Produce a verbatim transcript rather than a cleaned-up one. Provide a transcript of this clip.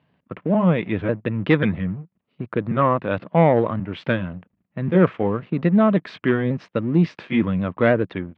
But why it had been given him he could not at all understand, and therefore he did not experience the least feeling of gratitude.